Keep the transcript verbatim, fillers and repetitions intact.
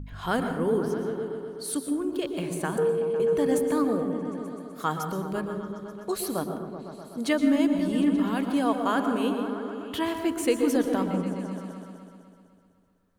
हर रोज़ सुकून के एहसास में तरसता हूँ, ख़ास तौर पर उस वक्त जब मैं भीड़-भाड़ के औक़ात में ट्रैफ़िक से गुज़रता हूँ।